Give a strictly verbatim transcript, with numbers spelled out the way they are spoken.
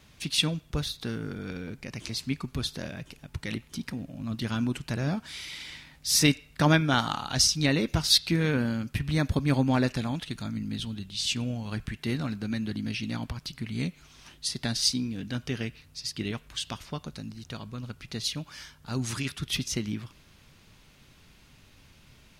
fiction post-cataclysmique ou post-apocalyptique, on en dira un mot tout à l'heure. C'est quand même à, à signaler parce que euh, publie un premier roman à La Talente, qui est quand même une maison d'édition réputée dans le domaine de l'imaginaire en particulier. C'est un signe d'intérêt. C'est ce qui d'ailleurs pousse parfois, quand un éditeur a bonne réputation, à ouvrir tout de suite ses livres.